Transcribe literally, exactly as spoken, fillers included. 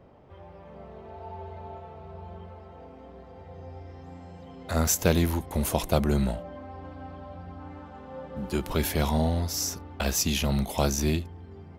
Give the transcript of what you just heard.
Installez-vous confortablement, de préférence assis jambes croisées